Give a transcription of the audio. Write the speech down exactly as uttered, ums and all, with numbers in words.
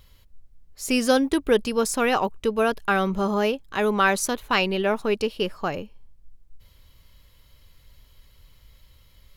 ছিজনটো প্ৰতি বছৰে অক্টোবৰত আৰম্ভ হয় আৰু মাৰ্চত ফাইনেলৰ সৈতে শেষ হয়।